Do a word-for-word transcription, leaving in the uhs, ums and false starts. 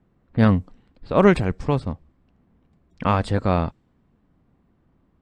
그냥 썰을 잘 풀어서 아 제가